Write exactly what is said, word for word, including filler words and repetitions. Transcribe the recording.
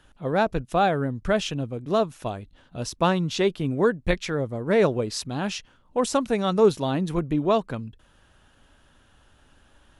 A rapid-fire impression of a glove fight, a spine-shaking word picture of a railway smash, or something on those lines would be welcomed.